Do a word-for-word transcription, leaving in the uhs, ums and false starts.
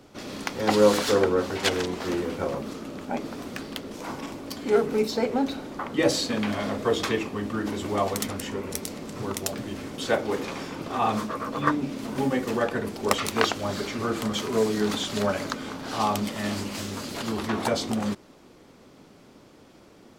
And Rail Sterling representing the appellant. Right. Your brief statement? Yes, and uh, a presentation will be brief as well, which I'm sure the board won't be upset with. Um, you will make a record, of course, of this one, but you heard from us earlier this morning, um, and, and you'll hear testimony